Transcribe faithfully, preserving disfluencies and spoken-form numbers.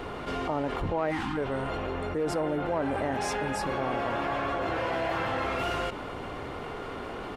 On a quiet river, there's only one S in survival.